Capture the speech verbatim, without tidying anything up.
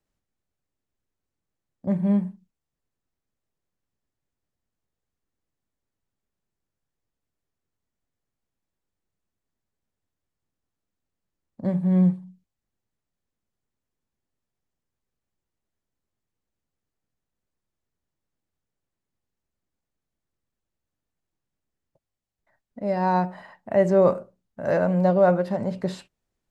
Mhm. Mhm. Ja, also ähm, darüber wird halt nicht gesprochen.